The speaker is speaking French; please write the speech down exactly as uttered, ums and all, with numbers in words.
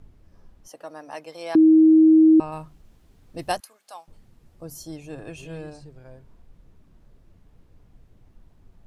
C'est quand même agréable, mais pas tout le temps aussi. Je, Oui, je... c'est vrai.